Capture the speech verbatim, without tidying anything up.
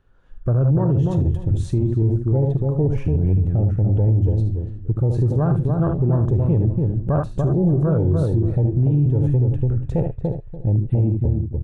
but admonished him to proceed with greater caution in encountering dangers, because his life did not belong to him, but to all those who had need of him to protect and aid them.